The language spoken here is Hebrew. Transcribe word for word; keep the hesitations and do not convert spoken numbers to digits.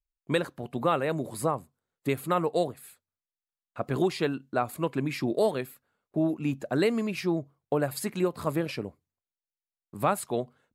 מלך פורטוגל היה מוחזב והפנה לו עורף. הפירוש של להפנות למישהו עורף הוא להתעלם ממישהו או להפסיק להיות חבר שלו. וסקו